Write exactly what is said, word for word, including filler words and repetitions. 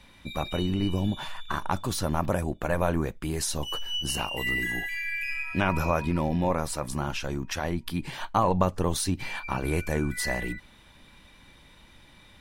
prílivom a ako sa na brehu prevaľuje piesok za odlivu. Nad hladinou mora sa vznášajú čajky, albatrosy a lietajúce ryby.